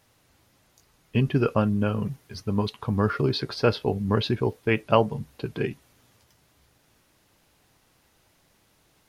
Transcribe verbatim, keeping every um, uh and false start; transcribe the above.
"Into the Unknown" is the most commercially successful Mercyful Fate album to date.